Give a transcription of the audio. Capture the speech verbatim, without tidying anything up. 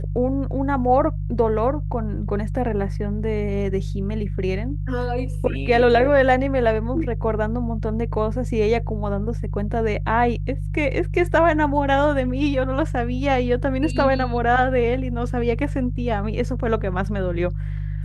un, un amor, dolor con, con esta relación de, de Himmel y Frieren. Ay, Porque a lo largo sí. del anime la vemos recordando un montón de cosas y ella como dándose cuenta de, ay, es que, es que estaba enamorado de mí y yo no lo sabía y yo también estaba Sí. enamorada de él y no sabía qué sentía. A mí eso fue lo que más me dolió.